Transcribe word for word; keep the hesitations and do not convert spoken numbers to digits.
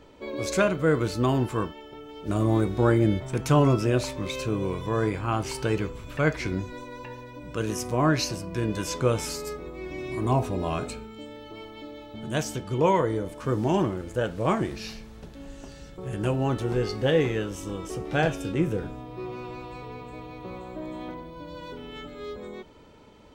Well, Stradivari is known for not only bringing the tone of the instruments to a very high state of perfection, but its varnish has been discussed an awful lot. And that's the glory of Cremona, is that varnish. And no one to this day has uh, surpassed it either.